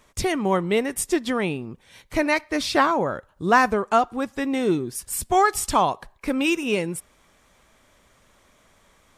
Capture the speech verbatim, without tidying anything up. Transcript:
ten more minutes to dream. Connect the shower. Lather up with the news, sports talk, comedians,